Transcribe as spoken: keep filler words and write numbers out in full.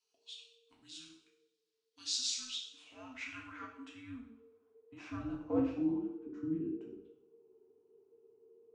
But resumed. My sister's harm should ever happen to you. Be sure that I, for one, have contributed to it.